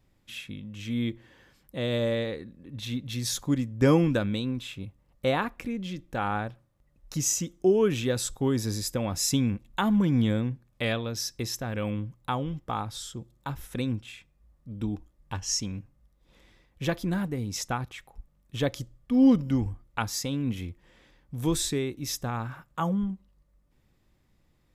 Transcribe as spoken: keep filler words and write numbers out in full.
de, é, de, de escuridão da mente é acreditar que se hoje as coisas estão assim, amanhã elas estarão a um passo à frente do assim. Já que nada é estático, já que tudo ascende, você está a um